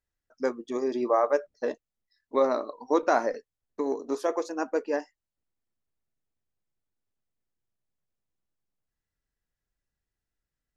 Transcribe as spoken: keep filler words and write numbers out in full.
मतलब जो है रिवावत है वह होता है। तो दूसरा क्वेश्चन आपका क्या है?